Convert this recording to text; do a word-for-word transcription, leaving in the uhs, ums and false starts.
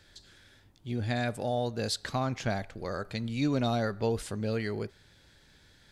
You have all this contract work, and you and I are both familiar with